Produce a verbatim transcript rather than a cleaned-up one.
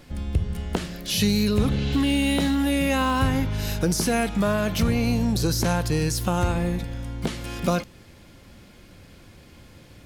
She looked me in the eye and said my dreams are satisfied. But